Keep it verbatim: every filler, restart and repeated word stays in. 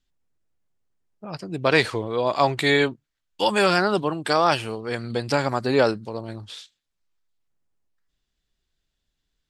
Bastante parejo, a- aunque vos me vas ganando por un caballo, en ventaja material, por lo menos.